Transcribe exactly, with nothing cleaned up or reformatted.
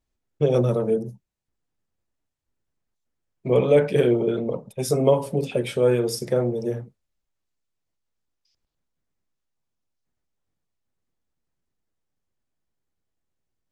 يا نهار أبيض. بقول لك آه، تحس إن الموقف مضحك شوية، بس كمل يعني.